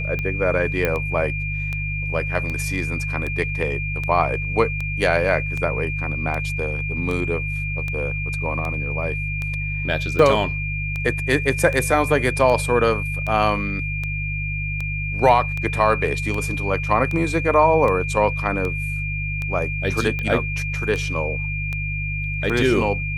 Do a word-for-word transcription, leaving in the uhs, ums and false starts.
I dig that idea of like, of like having the seasons kind of dictate the vibe. What? Yeah, yeah, because that way you kind of match the the mood of of the what's going on in your life. Matches the so tone. It it it it sounds like it's all sort of um, rock guitar based. Do you listen to electronic music at all, or it's all kind of like tradi- do, you know, I, tr- traditional? I traditional do.